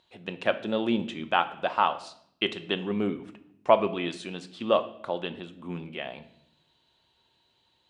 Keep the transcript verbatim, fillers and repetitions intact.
had been kept in a lean-to back of the house. It had been removed, probably as soon as Kilok called in his goon gang.